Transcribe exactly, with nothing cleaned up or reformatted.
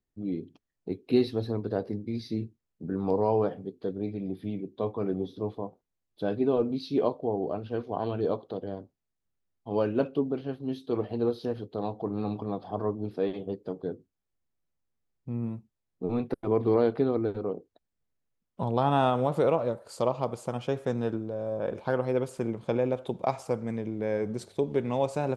الكيس مثلا بتاعت البي سي، بالمراوح، بالتبريد اللي فيه، بالطاقة اللي بيصرفها. فأكيد هو البي سي أقوى وأنا شايفه عملي أكتر يعني. هو اللابتوب أنا شايف ميزته الوحيدة بس هي في التنقل، إن أنا ممكن أتحرك بيه في أي حتة وكده. مم. وأنت برضو رأيك كده ولا إيه رأيك؟ والله انا موافق رايك الصراحه، بس انا شايف ان ال- الحاجه الوحيده بس اللي مخليه اللابتوب احسن من الديسكتوب ان هو سهل